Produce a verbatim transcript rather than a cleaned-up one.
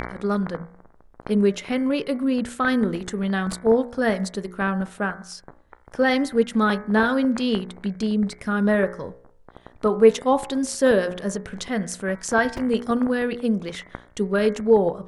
at London, in which Henry agreed finally to renounce all claims to the crown of France, claims which might now indeed be deemed chimerical, but which often served as a pretense for exciting the unwary English to wage war